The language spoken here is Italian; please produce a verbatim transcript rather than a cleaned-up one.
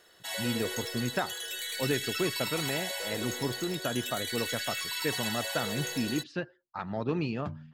mille opportunità. Ho detto questa per me è l'opportunità di fare quello che ha fatto Stefano Marzano in Philips a modo mio